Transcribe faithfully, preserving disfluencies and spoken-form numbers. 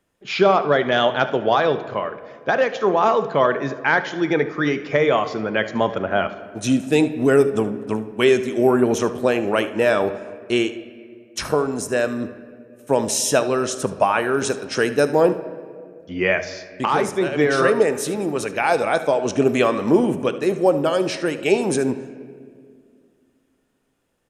shot right now at the wild card. That extra wild card is actually going to create chaos in the next month and a half. Do you think where the, the way that the Orioles are playing right now, it turns them from sellers to buyers at the trade deadline? Yes. Because I think I mean, Trey Mancini was a guy that I thought was going to be on the move, but they've won nine straight games, and